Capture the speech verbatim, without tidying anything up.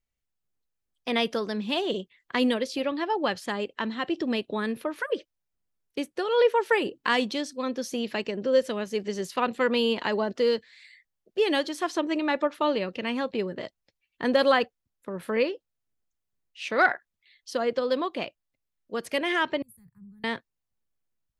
And I told them, hey, I noticed you don't have a website. I'm happy to make one for free. It's totally for free. I just want to see if I can do this. I want to see if this is fun for me. I want to, you know, just have something in my portfolio. Can I help you with it? And they're like, for free? Sure. So I told them, okay, what's going to happen is that I'm going to